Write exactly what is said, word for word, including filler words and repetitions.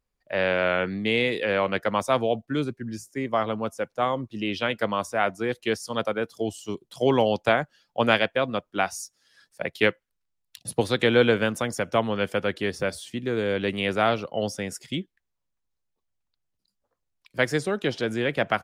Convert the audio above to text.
Euh, mais euh, on a commencé à avoir plus de publicité vers le mois de septembre, puis les gens ils commençaient à dire que si on attendait trop, trop longtemps, on aurait perdu notre place. Fait que c'est pour ça que là, le vingt-cinq septembre, on a fait « OK, ça suffit, là, le, le niaisage, on s'inscrit ». Fait que c'est sûr que je te dirais qu'à partir